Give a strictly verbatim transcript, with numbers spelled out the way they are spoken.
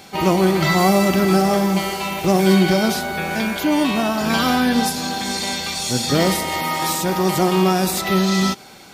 Blowing harder now, blowing dust into my eyes. The dust settles on my skin.